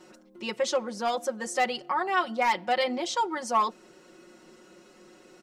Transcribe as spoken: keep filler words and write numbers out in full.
The official results of the study aren't out yet, but initial results